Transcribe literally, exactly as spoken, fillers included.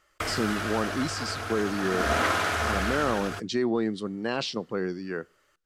Won A C C Player of the Year out of Maryland, and Jay Williams won National Player of the Year.